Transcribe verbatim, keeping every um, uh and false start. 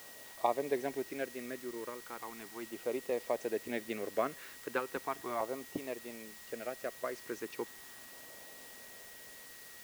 Avem, de exemplu, tineri din mediul rural care au nevoi diferite față de tineri din urban. Pe de altă parte, avem tineri din generația paisprezece